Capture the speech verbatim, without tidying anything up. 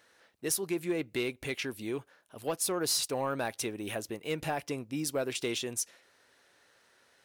This will give you a big picture view of what sort of storm activity has been impacting these weather stations